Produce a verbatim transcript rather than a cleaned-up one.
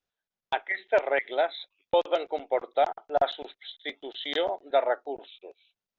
Aquestes regles poden comportar la substitució de recursos.